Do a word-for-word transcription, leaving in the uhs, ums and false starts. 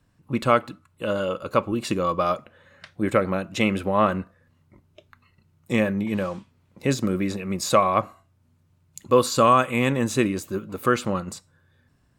We talked uh, a couple weeks ago about, we were talking about James Wan and, you know, his movies. I mean, Saw, both Saw and Insidious, the, the first ones,